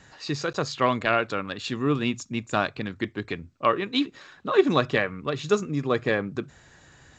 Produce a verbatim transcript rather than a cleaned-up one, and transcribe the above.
she's such a strong character, and like she really needs needs that kind of good booking, or even not even like um like she doesn't need like um the